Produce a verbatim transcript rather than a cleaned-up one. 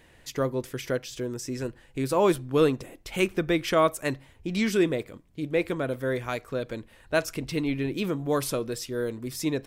struggled for stretches during the season. He was always willing to take the big shots, and he'd usually make them. He'd make them at a very high clip, and that's continued, and even more so this year, and we've seen it